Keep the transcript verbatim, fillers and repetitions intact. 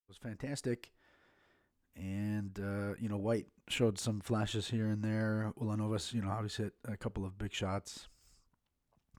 was fantastic. And, uh, you know, White showed some flashes here and there. Ulanovas, you know, obviously hit a couple of big shots.